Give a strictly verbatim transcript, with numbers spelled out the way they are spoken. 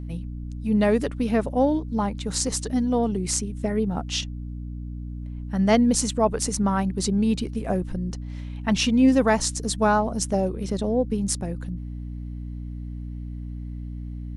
You know that we have all liked your sister-in-law Lucy very much." And then Missus Roberts's mind was immediately opened, and she knew the rest as well as though it had all been spoken.